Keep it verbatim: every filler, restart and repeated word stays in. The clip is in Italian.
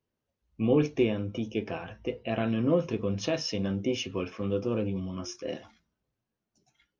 Molte antiche carte erano inoltre concesse in anticipo al fondatore di un monastero.